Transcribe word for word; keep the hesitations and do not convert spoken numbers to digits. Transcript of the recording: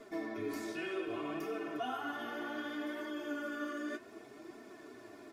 Still on the line.